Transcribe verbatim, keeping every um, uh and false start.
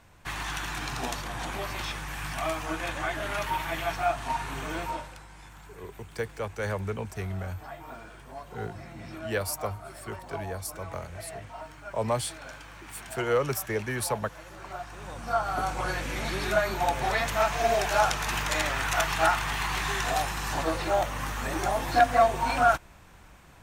Upptäckte att det hände någonting med uh, jästa frukter och jästa bär. Så. Annars, för ölets del, det är ju samma.